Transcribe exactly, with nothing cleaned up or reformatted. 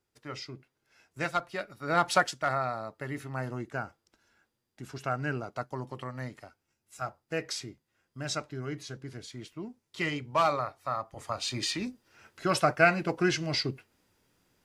σουτ. Δεν θα, πια... δεν θα ψάξει τα περίφημα ηρωικά, τη φουστανέλα, τα κολοκοτρονέικα. Θα παίξει μέσα από τη ροή της επίθεσής του και η μπάλα θα αποφασίσει ποιος θα κάνει το κρίσιμο σουτ.